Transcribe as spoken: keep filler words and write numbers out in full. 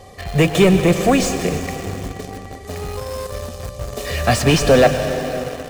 de quién te fuiste. Has visto la